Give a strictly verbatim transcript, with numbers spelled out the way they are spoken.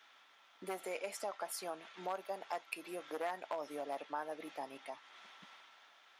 Desde esta ocasión, Morgan adquirió gran odio a la Armada británica.